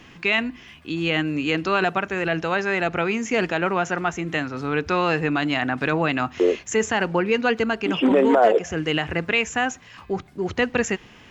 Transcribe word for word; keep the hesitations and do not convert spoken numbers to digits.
Y en, y en toda la parte del Alto Valle de la provincia el calor va a ser más intenso, sobre todo desde mañana. Pero bueno, sí. César, volviendo al tema que nos convoca, que es el de las represas, usted presentó